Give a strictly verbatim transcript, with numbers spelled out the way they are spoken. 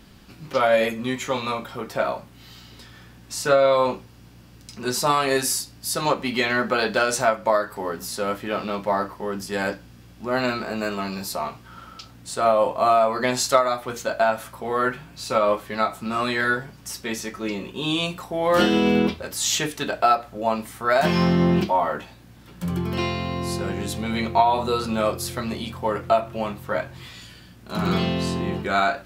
by Neutral Milk Hotel. So the song is somewhat beginner, but it does have bar chords. So if you don't know bar chords yet, learn them and then learn this song. So uh, we're going to start off with the F chord. So if you're not familiar, it's basically an E chord that's shifted up one fret, barred. So you're just moving all of those notes from the E chord up one fret. Um, so you've got